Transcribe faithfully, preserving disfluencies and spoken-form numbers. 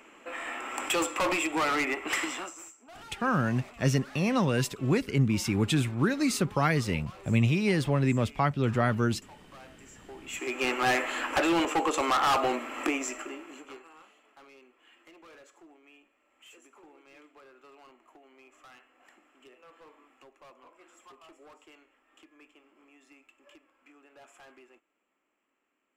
Just probably should go and read it. Turn as an analyst with N B C, which is really surprising. I mean, he is one of the most popular drivers. Again, like, I just want to focus on my album, basically. I mean, anybody that's cool with me should be cool with me. Everybody that doesn't want to be cool with me, fine. Yeah, no problem. No problem. Okay, just we'll keep working, keep making music, and keep building that fan base.